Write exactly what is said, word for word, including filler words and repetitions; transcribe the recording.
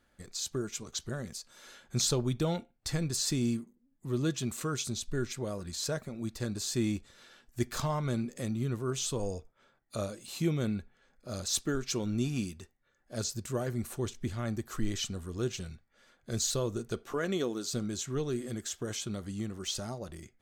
spiritual experience. And so we don't tend to see religion first and spirituality second. We tend to see the common and universal uh, human uh, spiritual need as the driving force behind the creation of religion. And so that the perennialism is really an expression of a universality.